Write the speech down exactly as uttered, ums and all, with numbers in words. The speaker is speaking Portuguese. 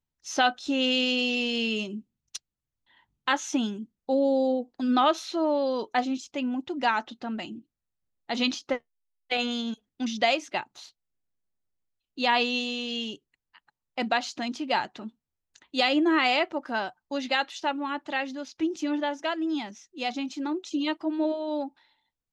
Só que, assim, o o nosso a gente tem muito gato também. A gente te tem uns dez gatos. E aí é bastante gato. E aí, na época, os gatos estavam atrás dos pintinhos das galinhas, e a gente não tinha como